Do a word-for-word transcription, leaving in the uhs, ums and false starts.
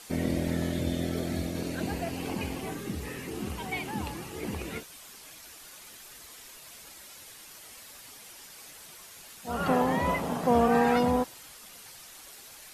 Foto, foto.